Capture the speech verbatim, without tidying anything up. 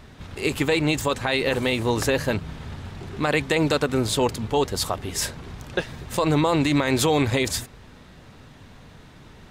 Ik weet niet wat hij ermee wil zeggen, maar ik denk dat het een soort boodschap is. Van de man die mijn zoon heeft